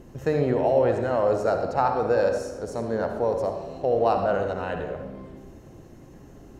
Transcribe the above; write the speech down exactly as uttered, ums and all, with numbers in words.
The thing you always know is that the top of this is something that floats a whole lot better than I do.